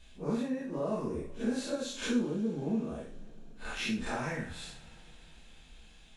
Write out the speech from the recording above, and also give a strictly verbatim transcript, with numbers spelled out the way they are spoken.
Wasn't it lovely? Just us two in the moonlight, touching tires.